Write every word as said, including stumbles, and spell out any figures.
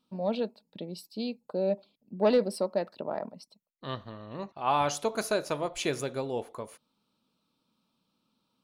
может привести к более высокой открываемости. Угу. А что касается вообще заголовков?